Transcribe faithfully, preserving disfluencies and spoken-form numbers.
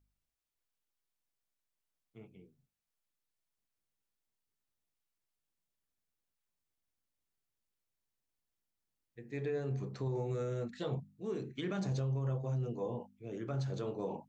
ừ, ừ, 애들은 보통은 그냥 뭐 일반 자전거라고 하는 거, 그냥 일반 자전거